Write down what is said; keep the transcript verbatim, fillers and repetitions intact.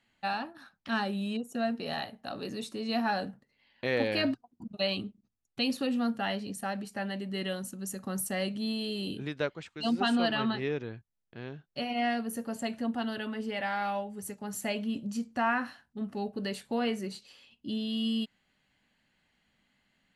Tá? Aí você vai ver, ah, talvez eu esteja errado. Porque é É, bom também. Tem suas vantagens, sabe? Estar na liderança, você consegue lidar com as ter coisas um da sua panorama. maneira. É, É, você consegue ter um panorama geral, você consegue ditar um pouco das coisas